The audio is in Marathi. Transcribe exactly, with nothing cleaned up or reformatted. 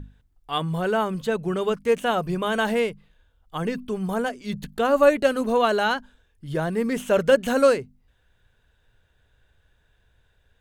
आम्हाला आमच्या गुणवत्तेचा अभिमान आहे आणि तुम्हाला इतका वाईट अनुभव आला याने मी सर्दच झालोय.